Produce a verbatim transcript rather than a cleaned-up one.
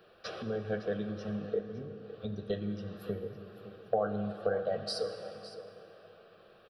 made her television debut in the television field, falling for a dancer.